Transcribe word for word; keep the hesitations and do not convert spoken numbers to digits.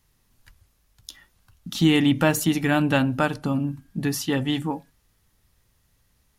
Kie li pasis grandan parton de sia vivo.